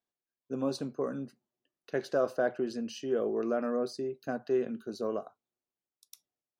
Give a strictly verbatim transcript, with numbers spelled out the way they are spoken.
The most important textile factories in Schio were Lanerossi, Cantet and Cazzola.